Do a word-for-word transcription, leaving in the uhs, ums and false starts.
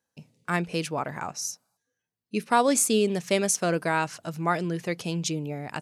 I'm Paige Waterhouse. You've probably seen the famous photograph of Martin Luther King Junior at